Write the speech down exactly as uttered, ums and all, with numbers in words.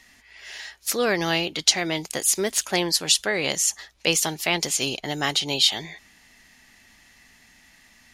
Flournoy determined that Smith's claims were spurious, based on fantasy and imagination.